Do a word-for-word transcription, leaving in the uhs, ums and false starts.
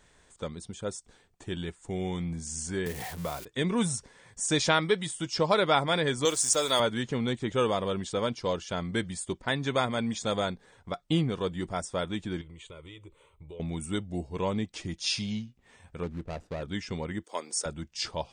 اسمش هست تلفن زه. بله امروز سه شنبه بیست و چهارم بهمن هزار و سیصد و نود و یک که اونایی که تکرار برنامه رو میشنون، چهارشنبه بیست و پنجم بهمن میشنون و این رادیو پسفردایی که دارید میشنوید با موضوع بحران کچی، رادیو پسفردایی شماره پانصد و چهار